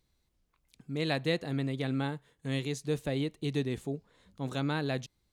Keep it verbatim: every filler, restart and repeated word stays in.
Mais la dette amène également un risque de faillite et de défaut. Donc vraiment, la